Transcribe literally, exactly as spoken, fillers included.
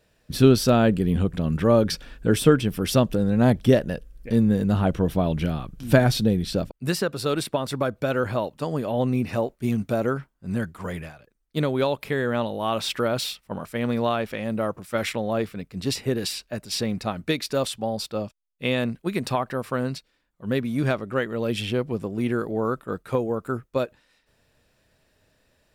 suicide, getting hooked on drugs. They're searching for something. They're not getting it yeah. in the in the high-profile job. Fascinating stuff. This episode is sponsored by BetterHelp. Don't we all need help being better? And they're great at it. You know, we all carry around a lot of stress from our family life and our professional life, and it can just hit us at the same time. Big stuff, small stuff. And we can talk to our friends, or maybe you have a great relationship with a leader at work or a coworker, but